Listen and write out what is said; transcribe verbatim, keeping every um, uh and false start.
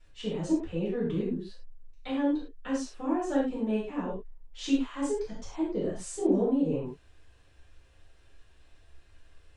She hasn't paid her dues. And as far as I can make out, she hasn't attended a single meeting.